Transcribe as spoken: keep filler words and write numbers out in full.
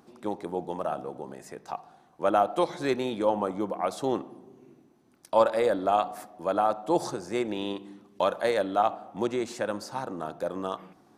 क्योंकि वो गुमराह लोगों में से था। वला तुखज़िनी यौम युबअसून, और ए अल्लाह वला तुखज़िनी, और ए अल्लाह मुझे शर्मसार ना करना